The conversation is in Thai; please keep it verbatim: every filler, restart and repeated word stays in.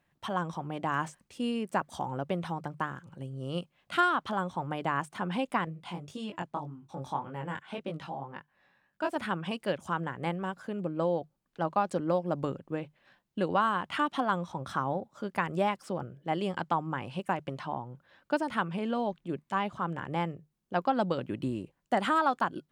พลังของไมดัสที่จับของแล้วเป็นทองต่างๆอะไรอย่างนี้ถ้าพลังของไมดัสทำให้การแทนที่อะตอมของของนั้นอะให้เป็นทองอะก็จะทำให้เกิดความหนาแน่นมากขึ้นบนโลกแล้วก็จนโลกระเบิดเว้ยหรือว่าถ้าพลังของเขาคือการแยกส่วนและเรียงอะตอมใหม่ให้กลายเป็นทองก็จะทำให้โลกหยุดใต้ความหนาแน่นแล้วก็ระเบิดอยู่ดีแต่ถ้าเราตัด